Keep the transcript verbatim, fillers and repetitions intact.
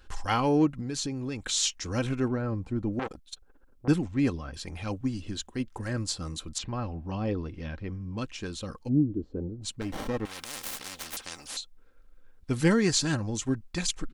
proud missing link strutted around through the woods, little realizing how we, his great-grandsons, would smile wryly at him, much as our own descendants made better hence. The various animals were desperate